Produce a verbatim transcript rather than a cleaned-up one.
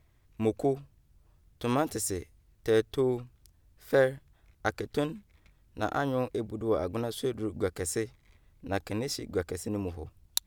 moko, tomatese, tɛɛtoo, fɛr, aketun, na anyo ebu do wɔ agona so eduru gua kɛse, na kane si gua kɛse no mu hɔ.